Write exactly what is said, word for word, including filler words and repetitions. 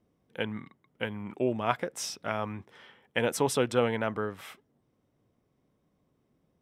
in in all markets, um, and it's also doing a number of